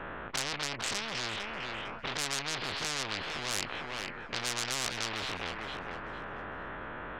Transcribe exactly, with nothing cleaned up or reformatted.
But they were necessarily slight, and they were not noticeable.